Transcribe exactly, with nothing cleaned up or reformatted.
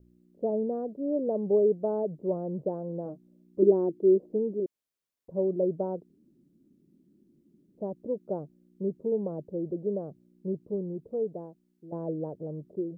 ꯆꯥꯏꯅꯥꯒꯤ ꯂꯝꯕꯣꯏꯕ ꯖꯨꯋꯥꯟꯖꯥꯡꯅ ꯄꯨꯂꯥꯀꯦꯁꯤꯟꯒꯤ ꯅꯤꯡꯊꯧ ꯂꯩꯕꯥꯛ ꯆꯥꯇ꯭ꯔꯨꯛꯀ ꯅꯤꯐꯨ ꯃꯥꯊꯣꯏꯗꯒꯤꯅ ꯅꯤꯐꯨ ꯅꯤꯊꯣꯏꯗ ꯂꯥꯟ ꯂꯥꯛꯂꯝꯈꯤ꯫